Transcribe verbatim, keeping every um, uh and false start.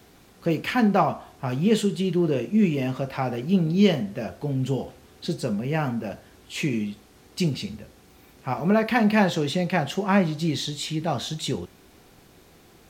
可以看到啊，耶稣基督的预言和他的应验的工作是怎么样的去进行的。好，我们来看看，首先看出埃及记十七到十九。